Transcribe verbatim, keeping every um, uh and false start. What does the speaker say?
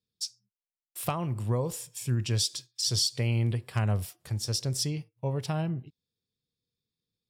found growth through just sustained kind of consistency over time.